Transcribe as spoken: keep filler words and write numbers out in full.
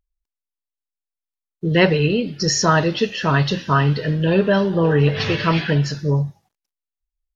Levy decided to try to find a Nobel laureate to become principal.